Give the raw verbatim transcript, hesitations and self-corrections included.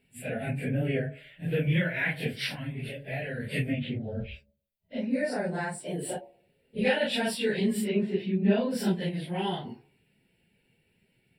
that are unfamiliar, and the mere act of trying to get better can make you worse. And here's our last insight. You gotta trust your instincts if you know something is wrong.